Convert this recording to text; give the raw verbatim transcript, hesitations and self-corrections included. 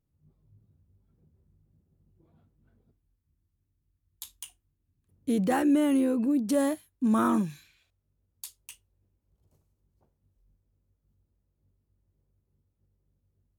Ìdámẹ́rin ogún jẹ́ márùn-ún.